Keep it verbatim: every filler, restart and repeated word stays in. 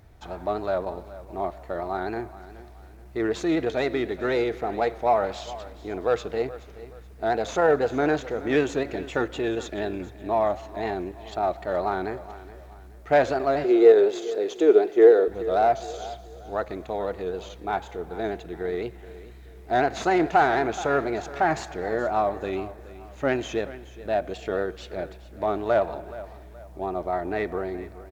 at Bun Level, North Carolina. He received his A B degree from Wake Forest University and has served as minister of music in churches in North and South Carolina. Presently, he is a student here with us, working toward his Master of Divinity degree, and at the same time is serving as pastor of the Friendship Baptist Church at Bun Level, one of our neighboring